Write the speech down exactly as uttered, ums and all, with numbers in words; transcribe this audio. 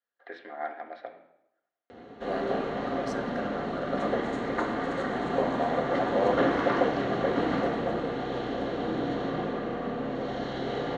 تسمع عنها مثلا؟ لا لا خالص هتكلم عنها.